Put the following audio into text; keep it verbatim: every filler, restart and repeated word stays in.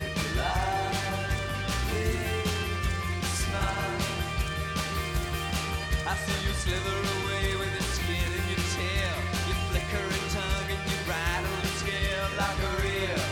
I see you slither away with your skin and your tail, your flickering tongue and your rattle and scale like a real